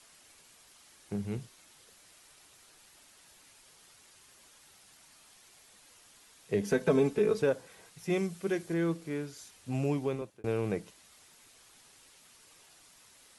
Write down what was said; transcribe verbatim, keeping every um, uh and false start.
Mhm. Exactamente, o sea, siempre creo que es muy bueno tener un equipo.